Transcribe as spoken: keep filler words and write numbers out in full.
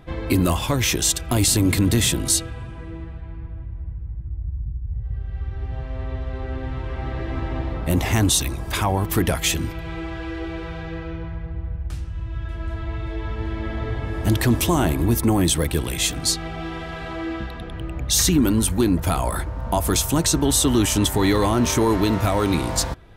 in the harshest icing conditions. Enhancing power production and complying with noise regulations. Siemens Wind Power offers flexible solutions for your onshore wind power needs